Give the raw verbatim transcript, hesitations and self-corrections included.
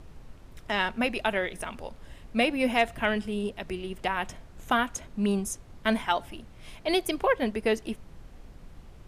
Uh, maybe other example. Maybe you have currently a belief that fat means unhealthy. And it's important because if